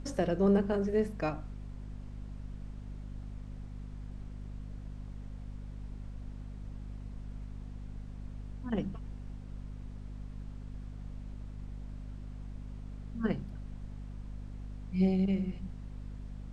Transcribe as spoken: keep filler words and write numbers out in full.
したらどんな感じですか？はい。はい。ええ。